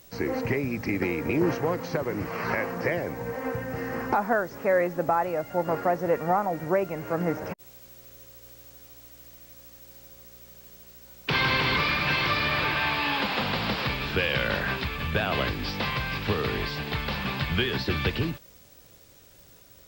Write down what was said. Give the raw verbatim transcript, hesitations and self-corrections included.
This is K E T V Newswatch seven at ten. A hearse carries the body of former President Ronald Reagan from his fair, balanced, first. This is the K